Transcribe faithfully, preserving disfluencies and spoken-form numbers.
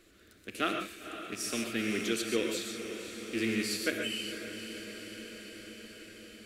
The clap is something we just got using these specs.